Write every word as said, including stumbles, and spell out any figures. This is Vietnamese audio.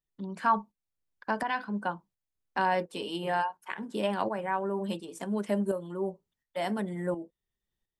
Ừm, không, ơ, cái đó không cần. Ờ, chị, ờ, sẵn chị đang ở quầy rau luôn thì chị sẽ mua thêm gừng luôn để mình luộc.